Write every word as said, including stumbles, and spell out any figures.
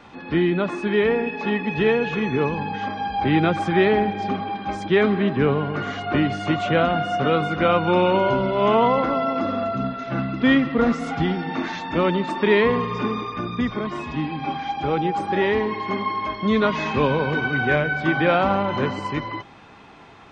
Ты на свете где живешь, ты на свете с кем ведешь ты сейчас разговор? Ты прости, что не встретил, ты прости, что не встретил, не нашел я тебя до сих пор.